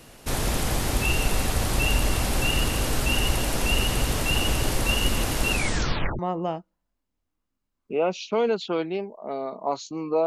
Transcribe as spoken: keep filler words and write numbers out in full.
Valla. Ya şöyle söyleyeyim, e, aslında